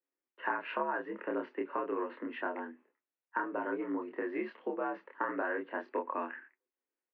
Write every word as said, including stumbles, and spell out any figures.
کفش‌ها از این پلاستیک‌ها درست می‌شوند. هم برای محیط زیست خوب است، هم برای کسب و کار.